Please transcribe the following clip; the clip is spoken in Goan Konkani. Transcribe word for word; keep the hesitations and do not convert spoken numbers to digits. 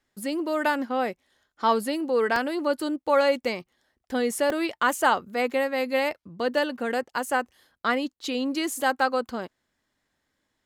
हावजिंग बोर्डान हय, हावजिंग बोर्डानूय वचून पळय तें, थंयसरूय आसा वेगळे वेगळे बदल घडत आसात आनी चेंजीस जाता गो थंय.